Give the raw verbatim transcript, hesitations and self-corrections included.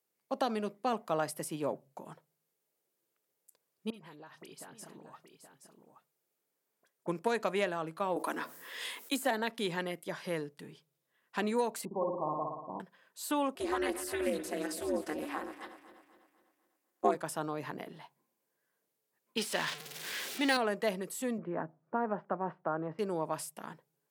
Ota minut palkkalaistesi joukkoon. Niin hän lähti isänsä luo. Kun poika vielä oli kaukana, isä näki hänet ja heltyi. Hän juoksi poikaa vastaan, sulki hänet syliinsä ja suuteli häntä. Poika sanoi hänelle, isä, minä olen tehnyt syntiä taivasta vastaan ja sinua vastaan.